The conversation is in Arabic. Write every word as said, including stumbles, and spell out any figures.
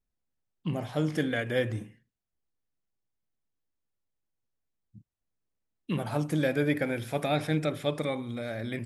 مرحلة الإعدادي. مرحلة الإعدادي كان الفترة، عارف أنت الفترة اللي